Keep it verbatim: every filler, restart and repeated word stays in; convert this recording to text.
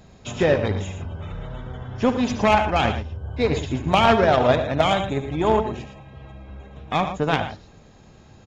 Sturbridge. Chuggy's quite right. This is my railway and I give the orders. After that,